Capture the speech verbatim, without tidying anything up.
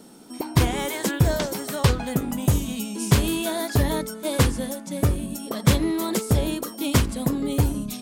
that his love is holding me. See, I tried to hesitate, I didn't wanna say what he told me.